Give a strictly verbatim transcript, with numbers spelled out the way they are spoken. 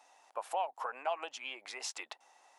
before chronology existed.